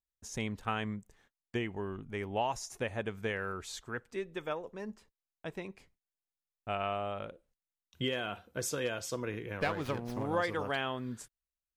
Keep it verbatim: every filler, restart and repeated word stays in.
the same time, they were they lost the head of their scripted development, I think. Uh, yeah, I saw. Yeah, somebody. Yeah, that right, was a right around